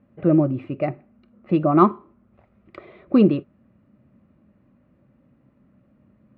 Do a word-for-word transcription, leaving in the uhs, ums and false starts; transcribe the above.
tue modifiche. Figo, no? Quindi